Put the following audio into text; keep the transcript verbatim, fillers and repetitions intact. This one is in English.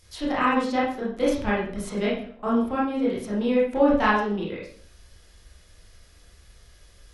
As for the average depth of this part of the Pacific, I'll inform you that it's a mere four thousand meters.